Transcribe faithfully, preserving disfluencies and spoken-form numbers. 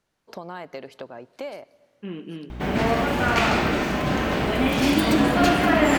唱えてる人がいて、うんうん